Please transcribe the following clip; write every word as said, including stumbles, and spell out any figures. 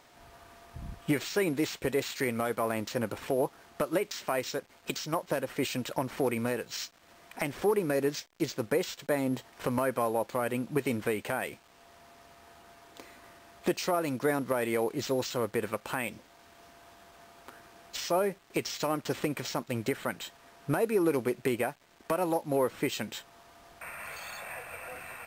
You've seen this pedestrian mobile antenna before, but let's face it, it's not that efficient on forty metres. And forty metres is the best band for mobile operating within V K. The trailing ground radial is also a bit of a pain. So it's time to think of something different, maybe a little bit bigger, but a lot more efficient.